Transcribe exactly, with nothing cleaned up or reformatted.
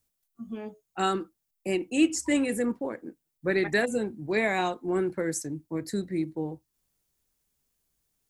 Mm-hmm. Um, and each thing is important, but it doesn't wear out one person or two people